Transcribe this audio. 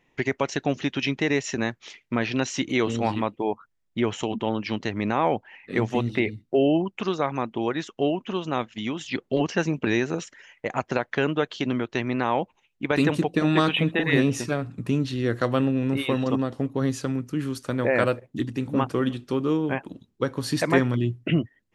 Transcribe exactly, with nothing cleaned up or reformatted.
Porque pode ser conflito de interesse, né? Imagina se eu sou um Entendi, armador e eu sou o dono de um terminal, eu vou ter entendi. outros armadores, outros navios de outras empresas é, atracando aqui no meu terminal e vai Tem ter um que pouco ter uma conflito de interesse. concorrência, entendi. Acaba não, não formando Isso. uma concorrência muito justa, né? O É, cara, ele tem ma- controle de todo é, o é mais, ecossistema ali.